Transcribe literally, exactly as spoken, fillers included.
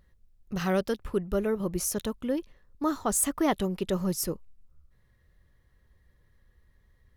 ভাৰতত ফুটবলৰ ভৱিষ্যতক লৈ মই সঁচাকৈ আতংকিত হৈছোঁ।